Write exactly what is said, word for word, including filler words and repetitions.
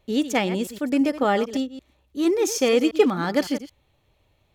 ഈ Chinese ഫുഡിൻറെ quality എന്നെ ശരിക്കും ആകർഷിച്ചു.